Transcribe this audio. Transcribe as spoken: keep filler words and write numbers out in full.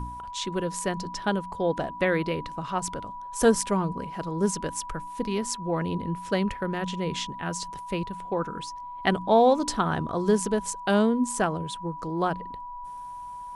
She would have sent a ton of coal that very day to the hospital. So strongly had Elizabeth's perfidious warning inflamed her imagination as to the fate of hoarders, and all the time Elizabeth's own cellars were glutted.